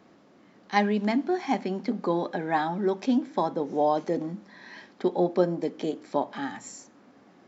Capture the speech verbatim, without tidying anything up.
I remember having to go around looking for the warden to open the gate for us